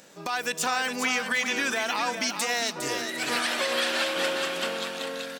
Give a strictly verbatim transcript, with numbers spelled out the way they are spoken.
By the time we agree to do that, I'll be dead.